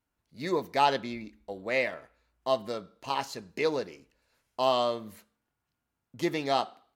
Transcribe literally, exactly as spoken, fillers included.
you have got to be aware of the possibility of giving up